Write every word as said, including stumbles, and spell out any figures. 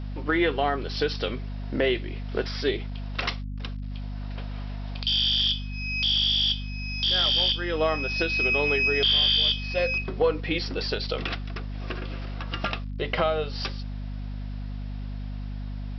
re-alarm the system. Maybe. Let's see. Now, it won't re-alarm the system, it only re-alarm one set, one piece of the system. Because